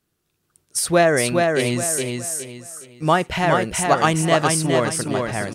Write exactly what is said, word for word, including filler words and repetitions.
Swearing, Swearing is, is, is, is my parents. My parents like, I never swore in front of my parents.